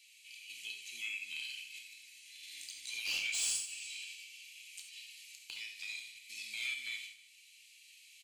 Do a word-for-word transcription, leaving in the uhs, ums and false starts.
Bopólne, korzystne, kiedy umiemy